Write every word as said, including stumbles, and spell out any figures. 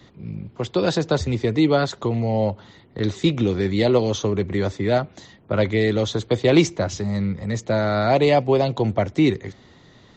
pues todas estas iniciativas como el ciclo de diálogo sobre privacidad para que los especialistas en, en esta área puedan compartir